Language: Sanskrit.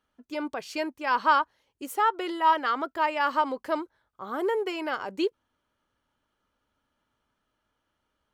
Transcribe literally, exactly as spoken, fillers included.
नाट्यं पश्यन्त्याः इसाबेल्ला नामकायाः मुखम् आनन्देन अदीप्तम्।